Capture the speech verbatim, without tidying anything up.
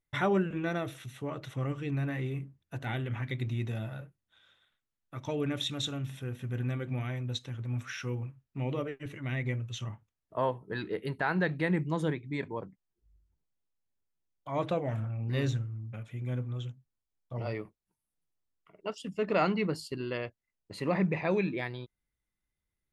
بحاول ان انا في في وقت فراغي ان انا ايه اتعلم حاجة جديدة، اقوي نفسي مثلا في في برنامج معين بستخدمه في الشغل. الموضوع بيفرق معايا جامد بصراحة. اه ال... انت عندك جانب نظري كبير برضه. اه طبعا امم. لازم يبقى في جانب نظري طبعا. ايوه، نفس الفكره عندي، بس ال... بس الواحد بيحاول يعني